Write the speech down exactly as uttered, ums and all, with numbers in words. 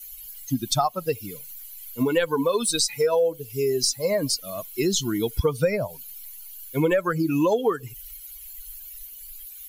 to the top of the hill. And whenever Moses held his hands up, Israel prevailed. And whenever he lowered